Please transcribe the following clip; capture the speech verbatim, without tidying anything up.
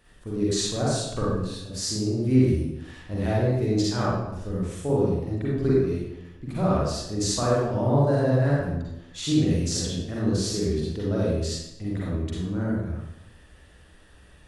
for the express purpose of seeing Vivi and having things out with her fully and completely, because, in spite of all that had happened, she made such an endless series of delays in coming to America.